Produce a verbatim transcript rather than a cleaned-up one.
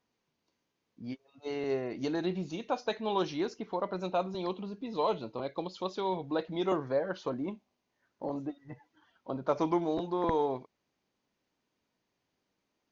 E ele, e ele revisita as tecnologias que foram apresentadas em outros episódios. Então é como se fosse o Black Mirror verso ali, onde, onde tá todo mundo.